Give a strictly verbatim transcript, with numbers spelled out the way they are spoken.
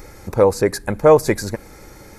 Pearl six, and Pearl six is going